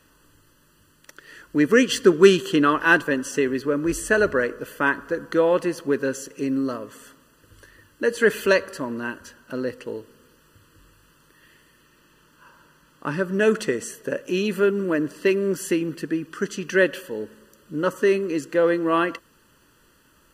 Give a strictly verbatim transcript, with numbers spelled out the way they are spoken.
We've reached the week in our Advent series when we celebrate the fact that God is with us in love. Let's reflect on that a little. I have noticed that even when things seem to be pretty dreadful, nothing is going right,